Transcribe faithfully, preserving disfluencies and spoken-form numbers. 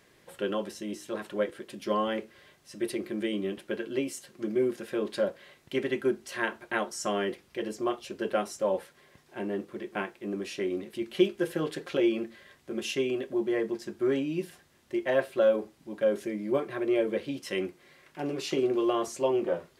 Often, obviously, you still have to wait for it to dry. It's a bit inconvenient, but at least remove the filter, give it a good tap outside, get as much of the dust off, and then put it back in the machine. If you keep the filter clean, the machine will be able to breathe, the airflow will go through, you won't have any overheating, and the machine will last longer.